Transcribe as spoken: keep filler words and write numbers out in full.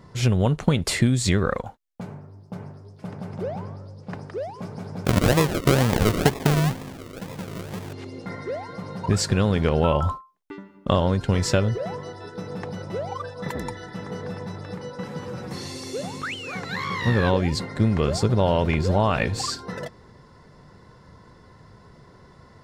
Version one point two zero. This can only go well. Oh, only twenty-seven? Look at all these Goombas. Look at all these lives.